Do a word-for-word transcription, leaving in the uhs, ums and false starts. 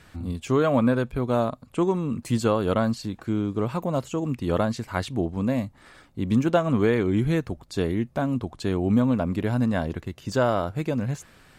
이 주호영 원내대표가 조금 뒤져 열한 시 그걸 하고 나서 조금 뒤 열한 시 사십오 분에 이 민주당은 왜 의회 독재, 일당 독재에 오명을 남기려 하느냐 이렇게 기자회견을 했습니다.